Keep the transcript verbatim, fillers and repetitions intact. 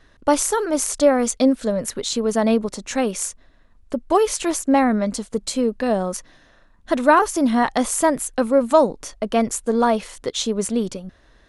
By some mysterious influence which she was unable to trace, the boisterous merriment of the two girls had roused in her a sense of revolt against the life that she was leading.